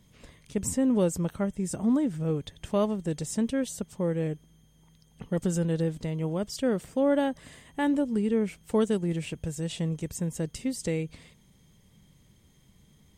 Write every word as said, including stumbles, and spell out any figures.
Gibson was McCarthy's only vote. Twelve of the dissenters supported Representative Daniel Webster of Florida and the leader for the leadership position. Gibson said Tuesday